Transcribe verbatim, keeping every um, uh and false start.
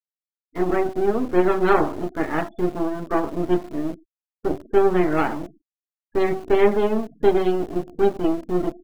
And like you, they don't know if their actions will result in victory, but still they rise. They are standing, sitting, and sleeping through the